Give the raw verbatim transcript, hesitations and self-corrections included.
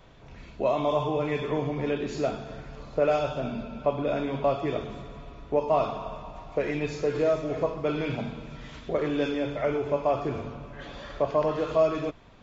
وأمره أن يدعوهم إلى الإسلام ثلاثا قبل أن يقاتلهم، وقال: فإن استجابوا فاقبل منهم، وإن لم يفعلوا فقاتلهم. فخرج خالد